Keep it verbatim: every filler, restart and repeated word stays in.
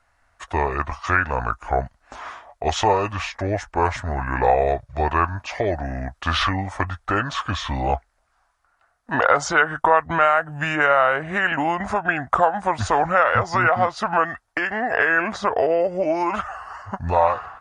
efter at reglerne kom. Og så er det store spørgsmål, Laura, hvordan tror du, det ser ud for de danske sider? Men altså, jeg kan godt mærke, at vi er helt uden for min comfort zone her. Altså, jeg har simpelthen ingen anelse overhovedet. Nej,